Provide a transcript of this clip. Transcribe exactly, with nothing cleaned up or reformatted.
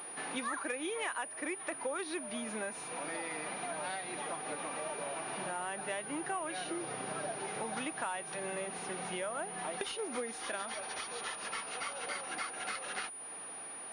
и в Украине открыть такой же бизнес. Да, дяденька очень увлекательный все делает. Очень быстро.